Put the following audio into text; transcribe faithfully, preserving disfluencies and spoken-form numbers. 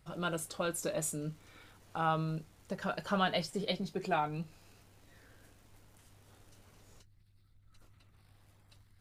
immer das tollste Essen. Ähm, da kann, kann man echt, sich echt nicht beklagen.